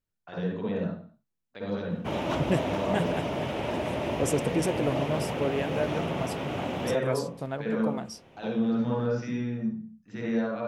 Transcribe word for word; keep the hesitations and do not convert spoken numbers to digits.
Ayer comí nada. Tengo sueño. O sea, ¿usted piensa que los monos podrían darle como más, o sea, Pero, razonar un poco pero más? algunos monos sí sería